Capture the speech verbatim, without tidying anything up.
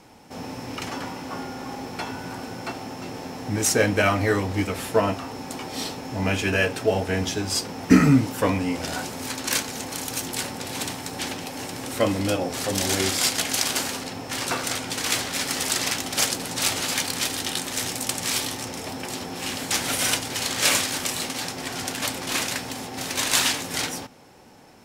And this end down here will be the front. I'll measure that twelve inches from the uh, from the middle, from the waist.